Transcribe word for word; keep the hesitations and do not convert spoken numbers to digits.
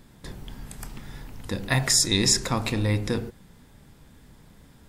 The x is calculated